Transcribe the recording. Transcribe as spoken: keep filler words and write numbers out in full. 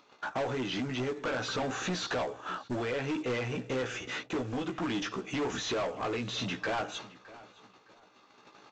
ao regime de recuperação fiscal, o R R F, que é o mundo político e oficial, além de sindicatos,